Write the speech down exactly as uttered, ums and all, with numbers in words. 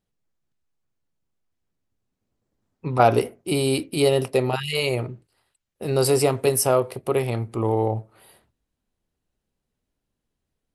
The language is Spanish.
Vale, y, y en el tema de, no sé si han pensado que, por ejemplo,